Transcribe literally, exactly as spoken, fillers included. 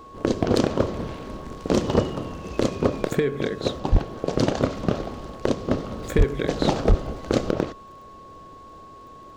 Faplex, Faplex.